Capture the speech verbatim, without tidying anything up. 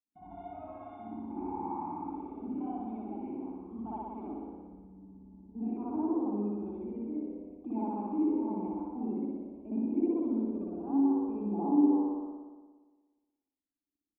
Fijaos, señor Canela, Barcelona. Recordamos a nuestros oyentes que a partir de mañana jueves emitiremos nuestro programa en la onda